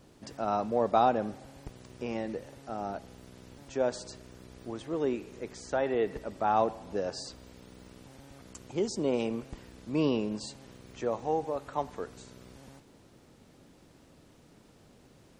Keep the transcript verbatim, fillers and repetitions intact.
uh, more about him, and uh, just was really excited about this. His name means Jehovah comforts.